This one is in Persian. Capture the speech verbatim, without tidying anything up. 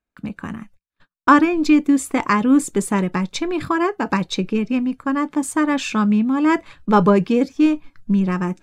میکند. آرنج دوست عروس به سر بچه میخورد و بچه گریه میکند و سرش را میمالد و با گریه میرود